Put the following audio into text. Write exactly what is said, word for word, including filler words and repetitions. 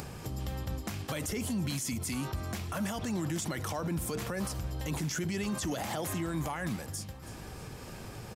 By taking B C T, I'm helping reduce my carbon footprint and contributing to a healthier environment.